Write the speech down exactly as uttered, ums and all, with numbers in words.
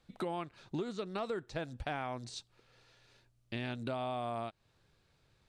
going, lose another ten pounds. And uh,